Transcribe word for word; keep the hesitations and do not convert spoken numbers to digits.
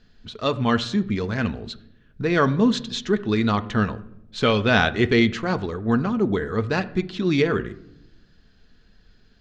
of marsupial animals. They are most strictly nocturnal, so that if a traveler were not aware of that peculiarity,